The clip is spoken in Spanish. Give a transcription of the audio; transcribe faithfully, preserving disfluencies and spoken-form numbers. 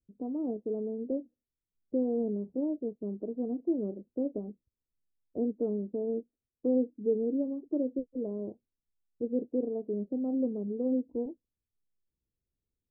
está mal, solamente que no sé, que son personas que no respetan. Entonces, pues yo me iría más por ese lado. Es decir, tu relación está mal, lo más lógico